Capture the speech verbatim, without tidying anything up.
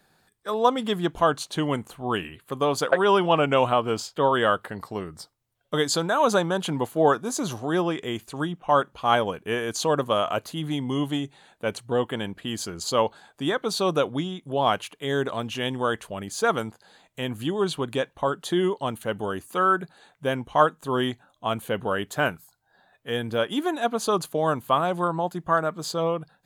Let me give you parts two and three for those that really want to know how this story arc concludes. Okay, so now as I mentioned before, this is really a three-part pilot. It's sort of a, a T V movie that's broken in pieces. So the episode that we watched aired on January twenty-seventh, and viewers would get part two on February third, then part three on February tenth. And uh, even episodes four and five were a multi-part episode.